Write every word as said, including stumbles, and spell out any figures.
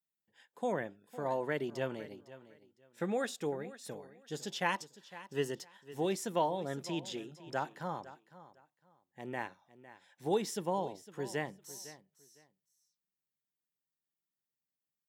Corim for already donating. For more stories or just a chat, visit voice of all m t g dot com. And now, Voice of All presents